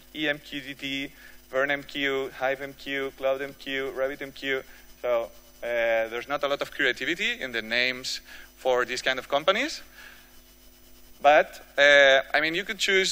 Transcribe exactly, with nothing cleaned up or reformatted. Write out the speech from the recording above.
E M Q T T, VernMQ, HiveMQ, CloudMQ, RabbitMQ. So uh, there's not a lot of creativity in the names for these kind of companies. But, uh, I mean, you could choose